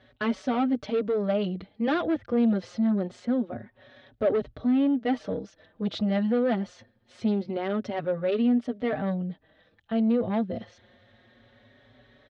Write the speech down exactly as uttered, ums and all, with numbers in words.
I saw the table laid, not with gleam of snow and silver, but with plain vessels, which nevertheless seemed now to have a radiance of their own. I knew all this.